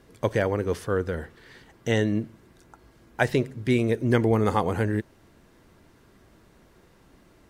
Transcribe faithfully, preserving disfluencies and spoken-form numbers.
okay, I want to go further. And I think being number one in the Hot one hundred